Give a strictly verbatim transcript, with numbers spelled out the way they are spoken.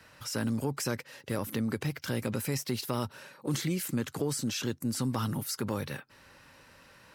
seinem Rucksack, der auf dem Gepäckträger befestigt war, und schlief mit großen Schritten zum Bahnhofsgebäude.